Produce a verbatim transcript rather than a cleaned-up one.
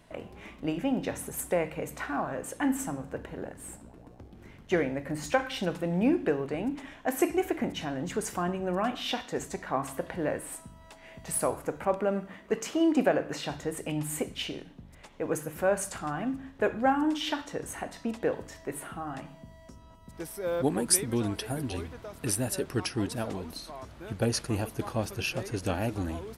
leaving just the staircase towers and some of the pillars. During the construction of the new building, a significant challenge was finding the right shutters to cast the pillars. To solve the problem, the team developed the shutters in situ. It was the first time that round shutters had to be built this high. What makes the building challenging is that it protrudes outwards. You basically have to cast the shutters diagonally